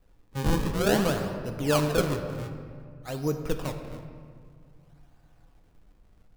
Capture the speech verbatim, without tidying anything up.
Woman, beyond everything, I would protect.